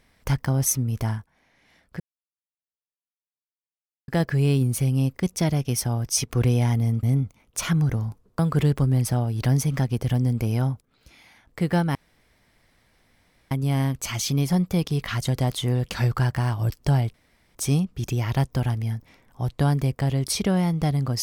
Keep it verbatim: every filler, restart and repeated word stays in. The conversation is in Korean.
가까웠습니다. 그가 그의 인생의 끝자락에서 지불해야 하는 참으로 그런 글을 보면서 이런 생각이 들었는데요. 그가 만약 자신의 선택이 가져다 줄 결과가 어떠할지 미리 알았더라면 어떠한 대가를 치러야 한다는 것을